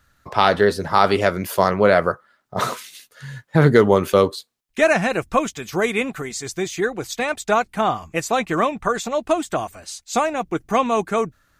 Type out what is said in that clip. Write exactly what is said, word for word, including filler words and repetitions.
Padres and Javi having fun, whatever. Have a good one, folks. Get ahead of postage rate increases this year with Stamps dot com. It's like your own personal post office. Sign up with promo code